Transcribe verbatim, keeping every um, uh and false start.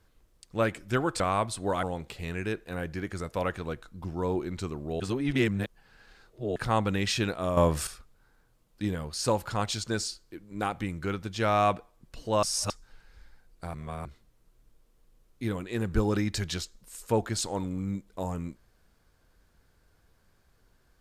Like, there were jobs where I was a wrong candidate, and I did it because I thought I could, like, grow into the role. Because the E V A whole combination of, you know, self-consciousness, not being good at the job, plus, um, uh, you know, an inability to just focus on on